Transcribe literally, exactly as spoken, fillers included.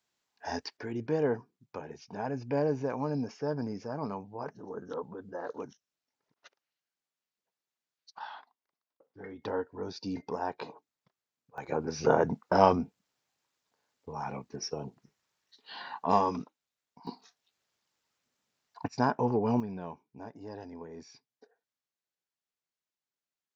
That's pretty bitter, but it's not as bad as that one in the seventies. I don't know what was up with that one. Very dark, roasty, black, like on the sun. Um, light of the sun. Um, it's not overwhelming though, not yet, anyways.